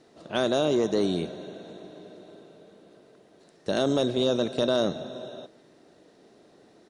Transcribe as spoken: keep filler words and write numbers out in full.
على يديه. تأمل في هذا الكلام.